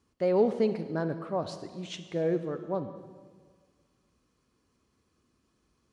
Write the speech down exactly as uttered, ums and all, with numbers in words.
They all think at Manor Cross that you should go over at once.